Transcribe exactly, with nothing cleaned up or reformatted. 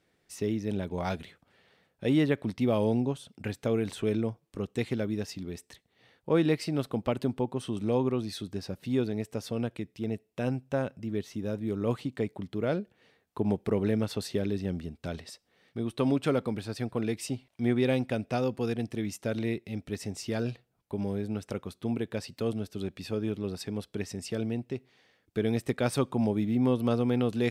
seis en Lago Agrio. Ahí ella cultiva hongos, restaura el suelo, protege la vida silvestre. Hoy Lexi nos comparte un poco sus logros y sus desafíos en esta zona que tiene tanta diversidad biológica y cultural como problemas sociales y ambientales. Me gustó mucho la conversación con Lexi. Me hubiera encantado poder entrevistarle en presencial, como es nuestra costumbre. Casi todos nuestros episodios los hacemos presencialmente, pero en este caso, como vivimos más o menos lejos